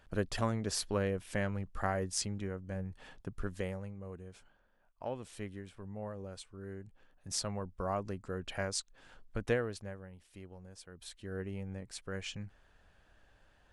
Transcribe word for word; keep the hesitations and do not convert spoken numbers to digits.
but a telling display of family pride seemed to have been the prevailing motive. All the figures were more or less rude, and some were broadly grotesque, but there was never any feebleness or obscurity in the expression.